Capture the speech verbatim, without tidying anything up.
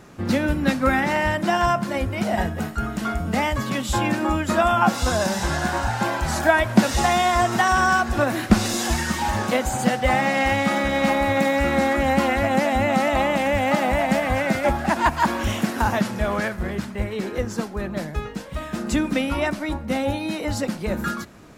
Tune the grand up, they did. Dance your shoes off. Strike the band up. It's today. I know every day is a winner. To me, every day is a gift.